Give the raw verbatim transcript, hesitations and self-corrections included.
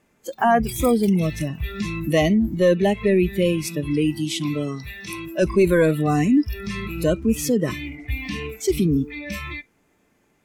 Add frozen water. Then the blackberry taste of Lady Chambord. A quiver of wine. Top with soda. C'est fini.